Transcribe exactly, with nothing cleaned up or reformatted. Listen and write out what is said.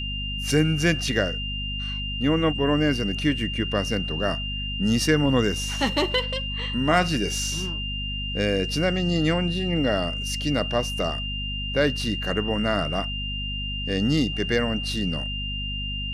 全然違う。日本のボロネーゼの きゅうじゅうきゅうパーセント が偽物です。マジです、うんえー。ちなみに日本人が好きなパスタ、だいいちいカルボナーラ、えー、にいペペロンチーノ、